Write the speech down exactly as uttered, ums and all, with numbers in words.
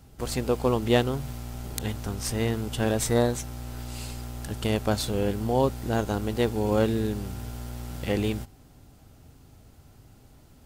por ciento colombiano. Entonces muchas gracias al que me pasó el mod. La verdad me llegó el, el